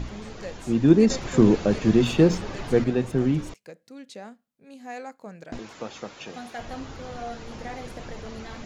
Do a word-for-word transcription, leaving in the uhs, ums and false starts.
We do this through a judicious regulatory Tulcea, Mihaela Condra. infrastructure. Constatăm că migrarea este predominantă